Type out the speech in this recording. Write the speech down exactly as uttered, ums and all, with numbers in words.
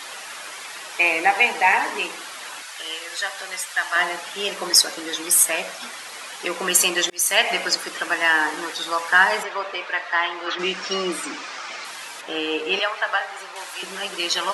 É, na verdade, eu já estou nesse trabalho aqui, ele começou aqui em dois mil e sete. Eu comecei em dois mil e sete, depois eu fui trabalhar em outros locais e voltei para cá em dois mil e quinze. É, ele é um trabalho desenvolvido na igreja local.